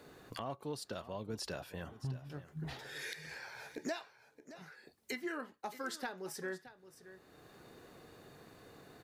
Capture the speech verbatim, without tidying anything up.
All cool stuff. All good stuff. Yeah. Good stuff, yeah. Now, now, if you're a first-time listener,